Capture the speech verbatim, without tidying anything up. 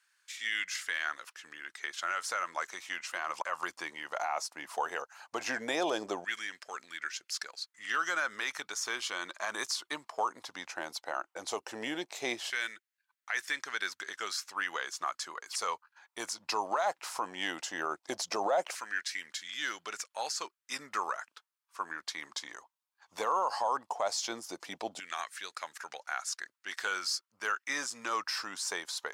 huge fan of communication. I know I've said I'm like a huge fan of everything you've asked me for here, but you're nailing the really important leadership skills. You're going to make a decision, and it's important to be transparent. And so communication, I think of it as it goes three ways, not two ways. So it's direct from you to your, it's direct from your team to you, but it's also indirect from your team to you. There are hard questions that people do not feel comfortable asking because there is no true safe space.